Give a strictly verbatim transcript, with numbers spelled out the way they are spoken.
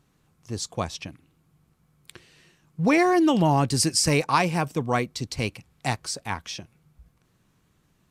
this question. Where in the law does it say I have the right to take X action?